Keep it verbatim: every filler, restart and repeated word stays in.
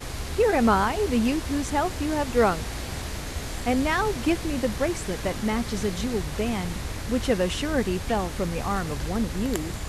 Here am I, the youth whose health you have drunk. And now give me the bracelet that matches a jeweled band, which of a surety fell from the arm of one of you.